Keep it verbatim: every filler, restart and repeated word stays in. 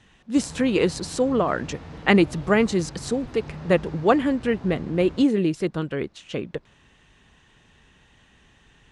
This tree is so large, and its branches so thick that one hundred men may easily sit under its shade.